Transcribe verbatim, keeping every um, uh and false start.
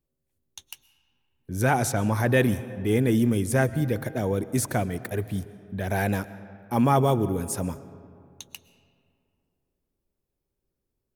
Za a samu hadari da yanayi mai zafi da kaɗawar iska mai ƙarfi da rana, amma babu ruwan sama.